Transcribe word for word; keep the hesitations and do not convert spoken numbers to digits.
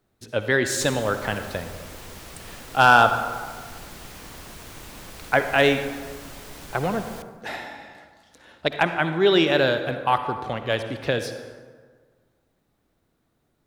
a very similar kind of thing. Uh, I, I, I want to, like, I'm, I'm really at a, an awkward point, guys, because